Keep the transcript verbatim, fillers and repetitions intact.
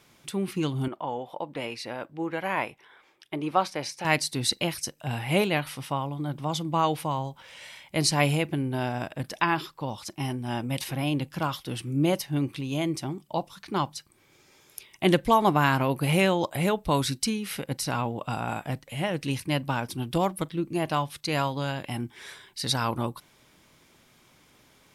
Toen viel hun oog op deze boerderij. En die was destijds dus echt uh, heel erg vervallen. Het was een bouwval. En zij hebben uh, het aangekocht en uh, met vereende kracht, dus met hun cliënten, opgeknapt. En de plannen waren ook heel, heel positief. Het, zou, uh, het, hè, het ligt net buiten het dorp, wat Luc net al vertelde. En ze zouden ook